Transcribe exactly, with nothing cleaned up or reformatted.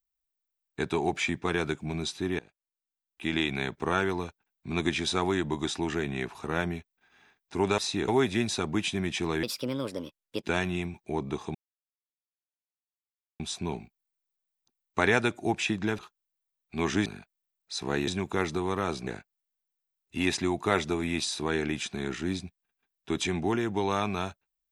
Это общий порядок монастыря, келейное правило, многочасовые богослужения в храме, труда всех, трудовой день с обычными человеческими нуждами, питанием, отдыхом, сном. Порядок общий для всех, но жизнь своя, жизнь у каждого разная. И если у каждого есть своя личная жизнь, то тем более была она